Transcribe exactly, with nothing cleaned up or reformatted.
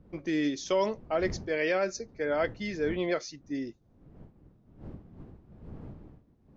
compter son à l'expérience qu'elle a acquise à l'université.